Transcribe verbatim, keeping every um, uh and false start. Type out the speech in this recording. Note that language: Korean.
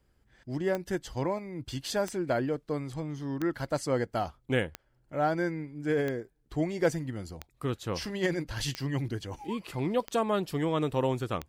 우리한테 저런 빅샷을 날렸던 선수를 갖다 써야겠다. 네. 라는 이제 동의가 생기면서 그렇죠. 추미애는 다시 중용되죠. 이 경력자만 중용하는 더러운 세상.